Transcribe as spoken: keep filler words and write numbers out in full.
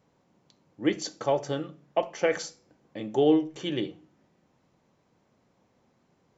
Ritz-Carlton Optrex and Gold Kili